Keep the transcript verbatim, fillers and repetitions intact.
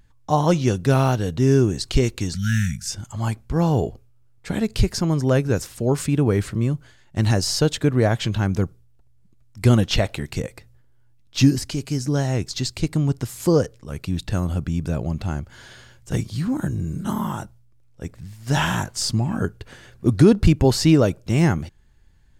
all you gotta do is kick his legs. I'm like, bro, try to kick someone's leg that's four feet away from you and has such good reaction time, they're gonna check your kick. Just kick his legs. Just kick him with the foot, like he was telling Habib that one time. It's like, you are not like that smart. Good people see like, damn,